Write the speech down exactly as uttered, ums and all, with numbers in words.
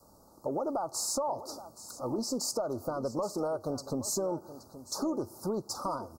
But what about salt? A recent study found that most Americans consume two to three times